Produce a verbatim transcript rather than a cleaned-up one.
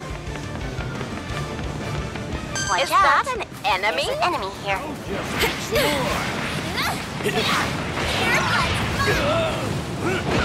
Watch Is out. that an enemy? There's an enemy here. Oh,